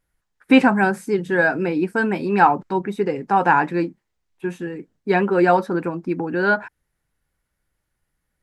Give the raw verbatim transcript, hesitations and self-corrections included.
非常非常细致，每一分每一秒都必须得到达这个就是严格要求的这种地步。我觉得